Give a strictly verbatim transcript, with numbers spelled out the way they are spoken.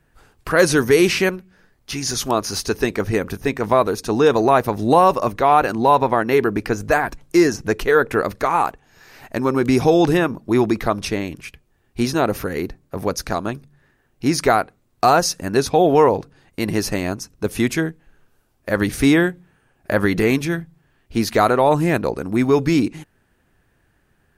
Preservation, Jesus wants us to think of him, to think of others, to live a life of love of God and love of our neighbor, because that is the character of God. And when we behold him, we will become changed. He's not afraid of what's coming. He's got us and this whole world in his hands. The future, every fear, every danger, he's got it all handled, and we will be